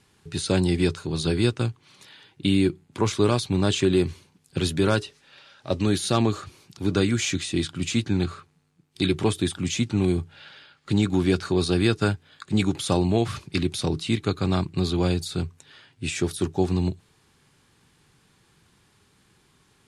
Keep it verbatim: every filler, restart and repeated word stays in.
Писание Ветхого Завета. И в прошлый раз мы начали разбирать одну из самых выдающихся, исключительных, или просто исключительную книгу Ветхого Завета, книгу Псалмов, или Псалтирь, как она называется еще в церковном